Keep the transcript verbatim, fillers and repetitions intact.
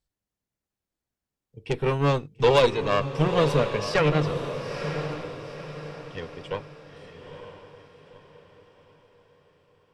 오케이, 그러면 너가 이제 나 부르면서 약간 시작을 하자. 오케이, 오케이, 좋아.